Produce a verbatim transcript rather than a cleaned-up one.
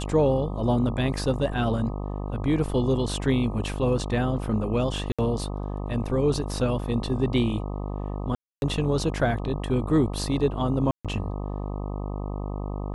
stroll along the banks of the Allen, a beautiful little stream which flows down from the Welsh hills and throws itself into the Dee, my attention was attracted to a group seated on the margin.